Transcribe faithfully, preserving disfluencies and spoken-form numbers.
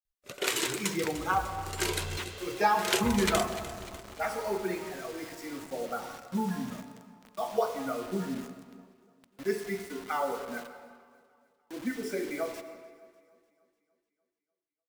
Easy open out. Go down, who you know. That's what opening and opening casinos is all about. Who you know. Not what you know, who you know. And this speaks to the power of network. When people say to me,